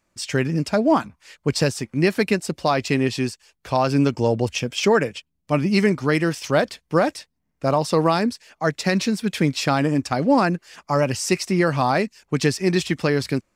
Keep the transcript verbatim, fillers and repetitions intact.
It's traded in Taiwan, which has significant supply chain issues causing the global chip shortage. But an even greater threat, Brett, that also rhymes, our tensions between China and Taiwan are at a sixty-year high, which has industry players concerned